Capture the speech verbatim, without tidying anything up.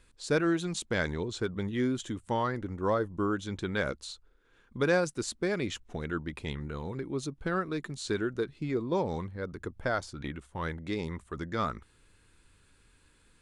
Setters and spaniels had been used to find and drive birds into nets, but as the Spanish pointer became known, it was apparently considered that he alone had the capacity to find game for the gun.